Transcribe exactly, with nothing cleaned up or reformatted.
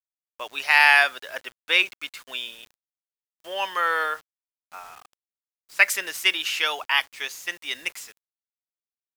but we have a debate between former uh, Sex and the City show actress Cynthia Nixon